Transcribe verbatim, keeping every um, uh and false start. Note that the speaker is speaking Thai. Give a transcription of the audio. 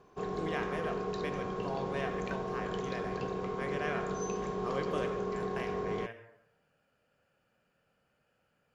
กูอยากได้แบบเป็นเหมือนกองเลยอ่ะเป็นกองถ่ายมีหลายๆมุมไม่ก็ได้แบบเอาไว้เปิดงานแต่งอะไรเงี้ย